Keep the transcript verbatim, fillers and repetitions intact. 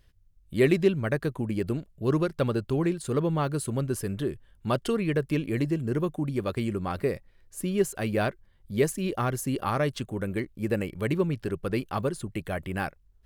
எளிதில் மடக்கக்கூடியதும் ஒருவர் தமது தோளில் சுலபமாக சுமந்து சென்று மற்றொரு இடத்தில் எளிதில் நிறுவக்கூடிய வகையிலுமாக சிஎஸ்ஐஆர் எஸ்இஆர்சி ஆராய்ச்சிக் கூடங்கள் இதனை வடிவமைத்திருப்பதை அவர் சுட்டிக்காட்டினார்.